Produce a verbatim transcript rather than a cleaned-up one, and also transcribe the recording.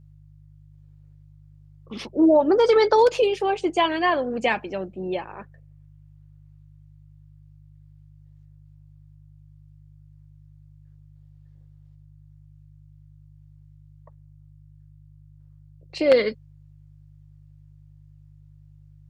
我们在这边都听说是加拿大的物价比较低呀。这